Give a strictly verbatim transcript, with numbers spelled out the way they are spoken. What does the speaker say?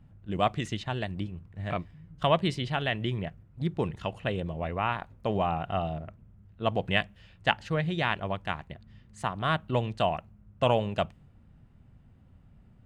หรือว่า precision landing นะฮะคำว่า precision landing เนี่ยญี่ปุ่นเขาเคลมเอาไว้ว่าตัวระบบเนี้ยจะช่วยให้ยานอวกาศเนี่ยสามารถลงจอดตรงกับ